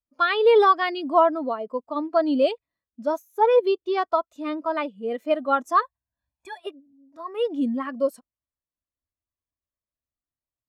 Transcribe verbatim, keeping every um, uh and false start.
तपाईँले लगानी गर्नुभएको कम्पनीले जसरी वित्तीय तथ्याङ्कलाई हेरफेर गर्छ, त्यो एकदमै घिनलाग्दो छ।